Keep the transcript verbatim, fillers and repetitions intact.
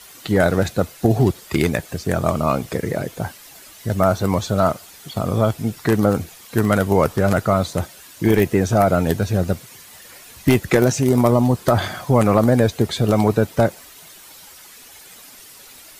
Keskijärvestä puhuttiin, että siellä on ankeriaita. Ja mä semmoisena, sanotaan kymmen, kymmenvuotiaana kanssa yritin saada niitä sieltä pitkällä siimalla, mutta huonolla menestyksellä, mutta että